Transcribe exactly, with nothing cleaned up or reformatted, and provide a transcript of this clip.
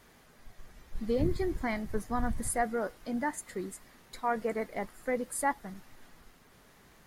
The engine plant was one of the several industries targeted at Friedrichshafen.